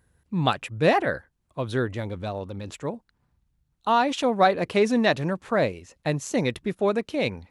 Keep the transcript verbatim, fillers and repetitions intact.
"Much better," observed young Gavello the minstrel. "I shall write a canzonet in her praise, and sing it before the king."